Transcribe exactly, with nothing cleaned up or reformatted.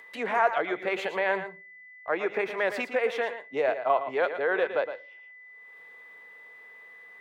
If you had, are you a patient man? Are you a patient man? Is he patient? Yeah. Oh, yep, there it is. But